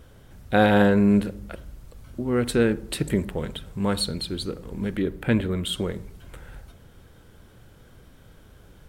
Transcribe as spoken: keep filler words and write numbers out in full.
And we're at a tipping point. My sense is that maybe a pendulum swing.